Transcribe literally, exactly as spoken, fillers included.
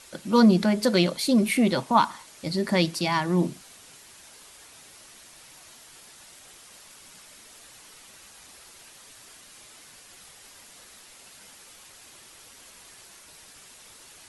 如果你对这个有兴趣的话，也是可以加入。